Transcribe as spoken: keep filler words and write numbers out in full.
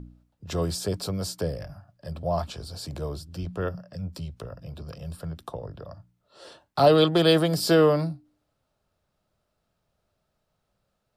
Joy sits on the stair and watches as he goes deeper and deeper into the infinite corridor. I will be leaving soon.